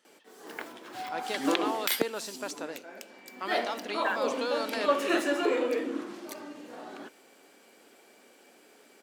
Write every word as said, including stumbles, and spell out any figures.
að geta náð að spila sinn besta leik. Hann veit aldrei í hvaða stöðu hann er.